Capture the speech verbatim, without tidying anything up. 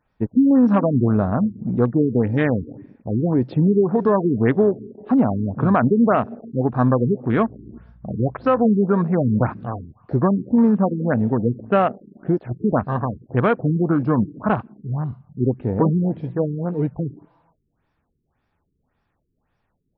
신문사관 논란, 여기에 대해 이건 왜 진위를 호도하고 왜곡하냐, 그러면 안 된다라고 반박을 했고요. 역사 공부 좀 해야 한다. 아. 그건 식민사관이 아니고 역사 그 자체다. 아하. 제발 공부를 좀 하라. 아. 이렇게 본인의 주장은 옳다.